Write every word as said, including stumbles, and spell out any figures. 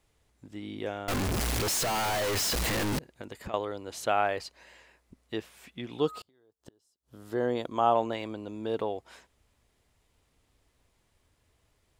the um, the size and, and the color and the size. If you look here at this variant model name in the middle,